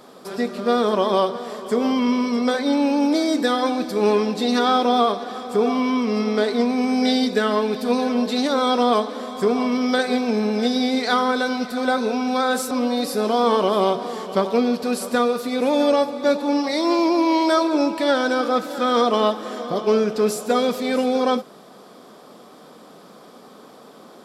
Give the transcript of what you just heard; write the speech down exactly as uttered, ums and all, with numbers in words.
استكبارا ثم إني دعوتهم جهارا ثم إني دعوتهم جهارا ثم إني أعلنت لهم وأسررت إسرارا فقلت استغفروا ربكم إنه كان غفارا فقلت استغفروا ربكم